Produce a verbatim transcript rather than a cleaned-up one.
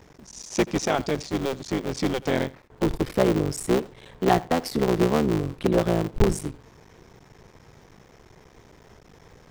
ce qui s'est entendu sur le, sur, sur le terrain. Autre fait énoncé, la taxe sur l'environnement qui leur est imposée.